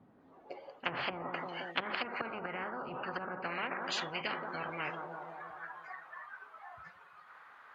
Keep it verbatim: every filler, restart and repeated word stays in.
El centro. Ángel fue liberado y pudo retomar su vida normal.